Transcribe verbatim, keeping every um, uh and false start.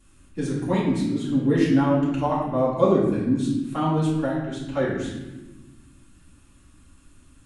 His acquaintances, who wished now to talk about other things, found this practice tiresome.